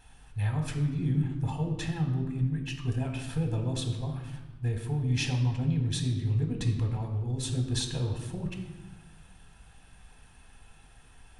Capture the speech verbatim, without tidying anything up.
Now through you the whole town will be enriched without further loss of life. Therefore you shall not only receive your liberty, but I will also bestow a fortune.